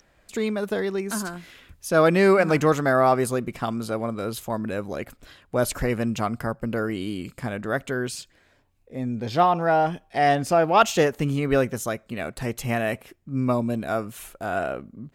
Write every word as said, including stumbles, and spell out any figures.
stream at the very least. Uh-huh. So I knew, and like George Romero obviously becomes uh, one of those formative like Wes Craven, John Carpenter-y kind of directors in the genre. And so I watched it thinking it'd be like this like, you know, Titanic moment of uh,